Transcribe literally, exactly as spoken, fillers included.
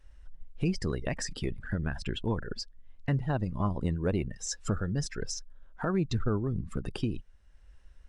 Hastily executing her master's orders, and having all in readiness for her mistress, hurried to her room for the key.